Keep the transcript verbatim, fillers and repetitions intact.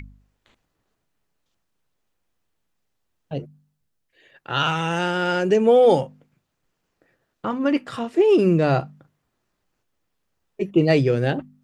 はい。あー、でも、あんまりカフェインが入ってないような